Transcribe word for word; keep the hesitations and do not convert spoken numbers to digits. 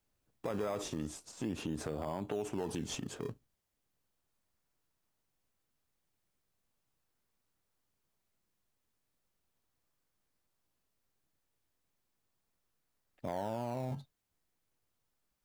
不然就要骑自己骑车，好像多数都自己骑车。哦。